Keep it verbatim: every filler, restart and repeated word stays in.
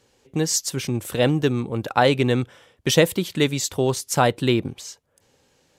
Das zwischen Fremdem und Eigenem beschäftigt Lévi-Strauss zeitlebens.